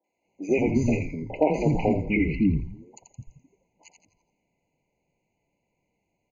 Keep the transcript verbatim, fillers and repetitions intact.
zéro cinq trois cent trente-deux.